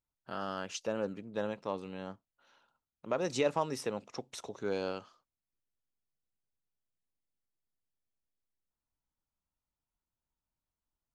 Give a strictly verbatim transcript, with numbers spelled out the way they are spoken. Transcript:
Ha hiç denemedim. Bir denemek lazım ya. Ben bir de ciğer falan da istemiyorum. Çok pis kokuyor ya.